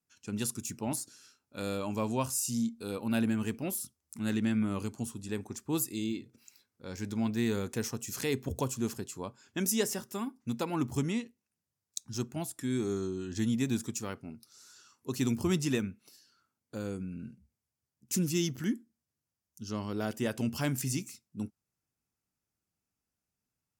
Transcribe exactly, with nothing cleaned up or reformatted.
Tu vas me dire ce que tu penses. Euh, on va voir si euh, on a les mêmes réponses. On a les mêmes réponses aux dilemmes que je pose et euh, je vais te demander euh, quel choix tu ferais et pourquoi tu le ferais, tu vois. Même s'il y a certains, notamment le premier, je pense que euh, j'ai une idée de ce que tu vas répondre. Ok, donc premier dilemme. Euh, tu ne vieillis plus. Genre là, tu es à ton prime physique. Donc